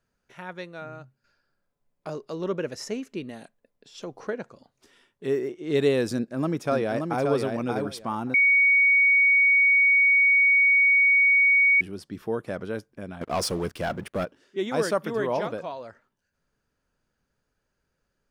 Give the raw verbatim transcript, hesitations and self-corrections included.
having a, a, a little bit of a safety net so critical. It, it is. And, and let me tell you, and, I, I wasn't you, one I, of the I, respondents. It was before Kabbage, I, and I also with Kabbage, but yeah, you were, I suffered you were through a all of it. Caller.